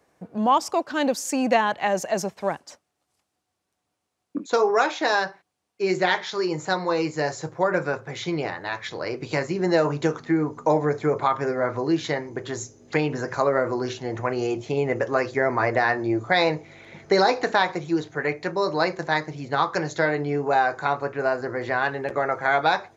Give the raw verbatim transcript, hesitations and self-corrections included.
Moscow kind of see that as, as a threat? So Russia is actually in some ways uh, supportive of Pashinyan, actually, because even though he took through over through a popular revolution, which is framed as a color revolution in twenty eighteen, a bit like Euromaidan in Ukraine, they like the fact that he was predictable. They like the fact that he's not going to start a new uh, conflict with Azerbaijan in Nagorno-Karabakh.